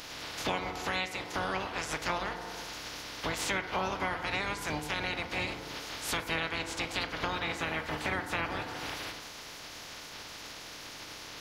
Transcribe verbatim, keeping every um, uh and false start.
Some crazy furl is the color. We shoot all of our videos in ten eighty p, so if you have H D capabilities on your computer tablet,